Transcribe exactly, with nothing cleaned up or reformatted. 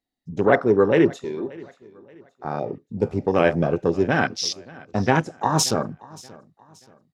directly related to uh, the people that I've met at those events. And that's awesome.